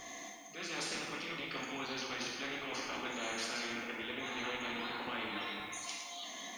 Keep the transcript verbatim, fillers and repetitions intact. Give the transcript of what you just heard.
This aspect quickly decomposes by splitting off carbon dioxide and releasing nearby liquid.